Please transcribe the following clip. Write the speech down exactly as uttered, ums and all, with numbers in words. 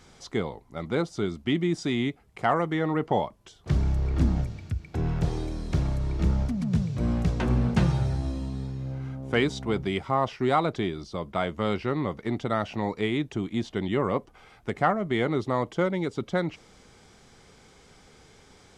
skill. And this is B B C Caribbean Report. Faced with the harsh realities of diversion of international aid to Eastern Europe, the Caribbean is now turning its attention